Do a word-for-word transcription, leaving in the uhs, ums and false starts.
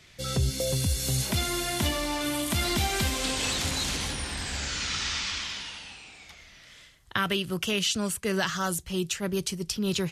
Abbey Vocational School has paid tribute to the teenager